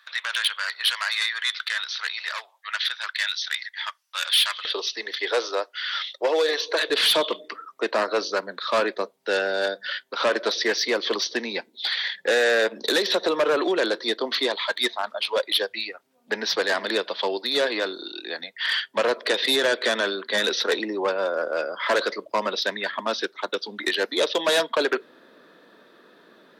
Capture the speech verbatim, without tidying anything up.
الإبادة جماعية يريد الكيان الإسرائيلي أو ينفذها الكيان الإسرائيلي بحق الشعب الفلسطيني في غزة، وهو يستهدف شطب قطاع غزة من خارطة الخارطة السياسية الفلسطينية. ليست المرة الأولى التي يتم فيها الحديث عن أجواء إيجابية بالنسبة لعملية تفاوضية. هي يعني مرات كثيرة كان الكيان الإسرائيلي وحركة المقاومة الإسلامية حماس يتحدثون بإيجابية، ثم ينقلب